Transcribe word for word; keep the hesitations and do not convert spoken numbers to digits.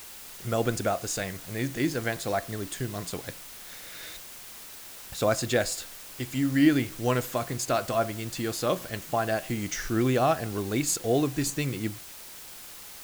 Melbourne's about the same. And these, these events are like nearly two months away. So I suggest, if you really want to fucking start diving into yourself and find out who you truly are and release all of this thing that you've